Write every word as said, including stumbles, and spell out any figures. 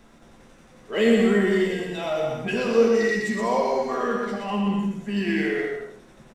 Bravery, the ability to overcome fear.